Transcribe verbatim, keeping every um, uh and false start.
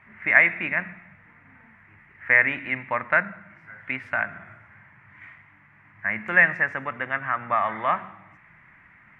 V I P kan? Very important pisan. Nah, itulah yang saya sebut dengan hamba Allah